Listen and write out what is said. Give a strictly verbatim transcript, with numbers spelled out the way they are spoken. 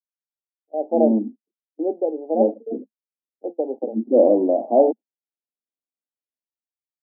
فرنسا. نبدأ بفرنسا. نبدأ بفرنسا إن شاء الله.